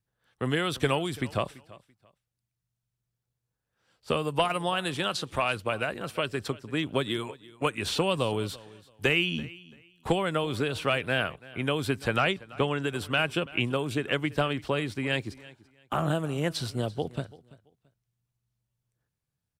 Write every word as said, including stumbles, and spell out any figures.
Ramirez can always be tough. So the bottom line is you're not surprised by that. You're not surprised they took the lead. What you what you saw, though, is they Cora knows this right now. He knows it tonight going into this matchup. He knows it every time he plays the Yankees. I don't have any answers in that bullpen.